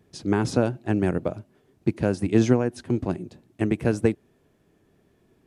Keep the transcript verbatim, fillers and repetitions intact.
Massah and Meribah, because the Israelites complained, and because they